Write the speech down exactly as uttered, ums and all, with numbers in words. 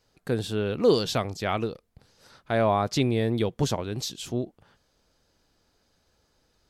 更是乐上加乐。还有啊，近年有不少人指出，